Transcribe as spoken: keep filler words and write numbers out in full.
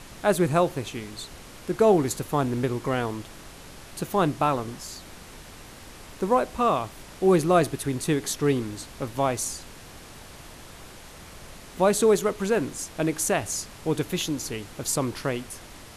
As with health issues, the goal is to find the middle ground, to find balance. The right path always lies between two extremes of vice. Vice always represents an excess or deficiency of some trait.